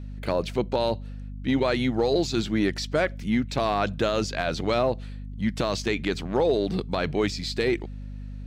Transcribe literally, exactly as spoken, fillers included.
College football, B Y U rolls as we expect. Utah does as well. Utah State gets rolled by Boise State.